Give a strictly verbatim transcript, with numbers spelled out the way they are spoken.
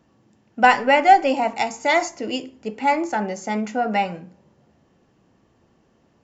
But whether they have access to it depends on the central bank.